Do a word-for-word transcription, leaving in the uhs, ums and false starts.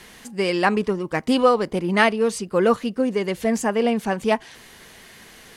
del ámbito educativo, veterinario, psicológico y de defensa de la infancia.